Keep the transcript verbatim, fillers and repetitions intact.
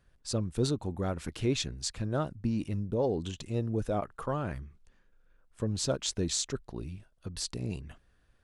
Some physical gratifications cannot be indulged in without crime. From such they strictly abstain.